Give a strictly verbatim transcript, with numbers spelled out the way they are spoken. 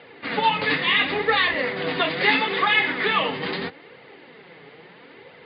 For this apparatus, the Democrats do.